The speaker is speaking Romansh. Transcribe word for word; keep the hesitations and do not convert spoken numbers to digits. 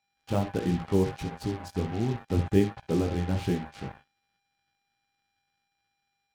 chatta il chor chanzuns d'amur dal temp dalla renaschentscha.